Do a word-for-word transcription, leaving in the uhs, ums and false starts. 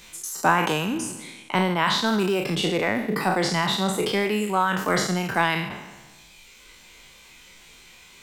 Spy Games, and a national media contributor who covers national security, law enforcement, and crime.